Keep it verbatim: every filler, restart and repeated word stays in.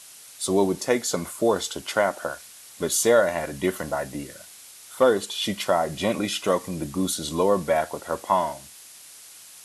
so it would take some force to trap her. But Sarah had a different idea. First, she tried gently stroking the goose's lower back with her palm.